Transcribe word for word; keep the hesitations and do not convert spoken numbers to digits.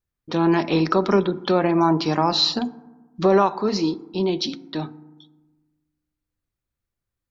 Washington e il coproduttore Monty Ross, volò così in Egitto.